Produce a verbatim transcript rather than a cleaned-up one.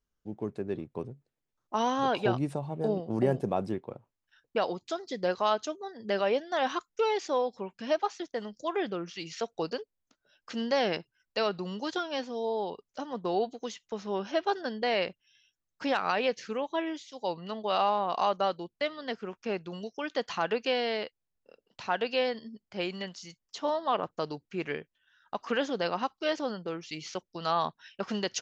물걸 때들이 있거든. 그래서 아, 야, 거기서 하면 어, 어. 우리한테 맞을 거야. 야, 어쩐지 내가 저번, 내가 옛날에 학교에서 그렇게 해봤을 때는 골을 넣을 수 있었거든? 근데 내가 농구장에서 한번 넣어보고 싶어서 해봤는데 그냥 아예 들어갈 수가 없는 거야. 아, 나 너 때문에 그렇게 농구 골대 다르게, 다르게 돼 있는지 처음 알았다, 높이를. 아, 그래서 내가 학교에서는 넣을 수 있었구나. 야, 근데